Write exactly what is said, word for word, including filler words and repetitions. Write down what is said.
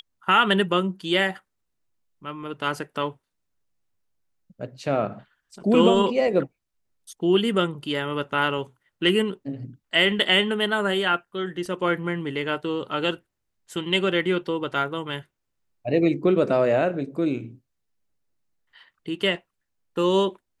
हाँ, मैंने बंक किया है। मैं मैं बता सकता हूँ। अच्छा, स्कूल बंक तो किया है कभी? स्कूल ही बंक किया है, मैं बता रहा हूँ। लेकिन हम्म, एंड एंड में ना भाई, आपको डिसअपॉइंटमेंट मिलेगा, तो अगर सुनने को रेडी हो तो बताता हूँ मैं। अरे बिल्कुल बताओ यार, बिल्कुल। ठीक है। तो